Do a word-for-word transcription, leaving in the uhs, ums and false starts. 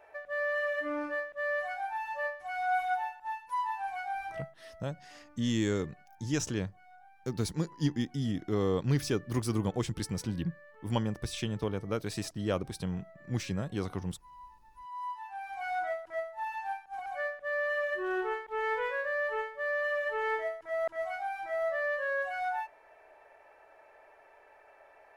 Да? И если... То есть мы, и, и, и, э, мы все друг за другом очень пристально следим в момент посещения туалета, да, то есть если я, допустим, мужчина, я захожу...